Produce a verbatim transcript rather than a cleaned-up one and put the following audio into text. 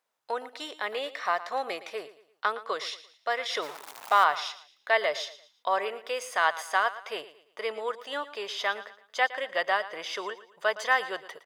उनकी अनेक हाथों में थे अंकुश, परशु, पाश, कलश और इनके साथ साथ थे त्रिमूर्तियों के शंख, चक्र, गदा, त्रिशूल, वज्रायुध।